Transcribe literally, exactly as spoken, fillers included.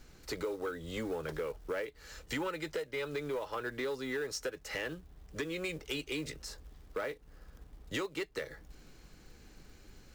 to go where you want to go, right? If you want to get that damn thing to one hundred deals a year instead of ten, then you need eight agents, right? You'll get there.